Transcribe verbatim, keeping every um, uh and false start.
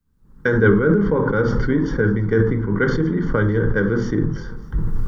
And their weather forecast tweets have been getting progressively funnier ever since.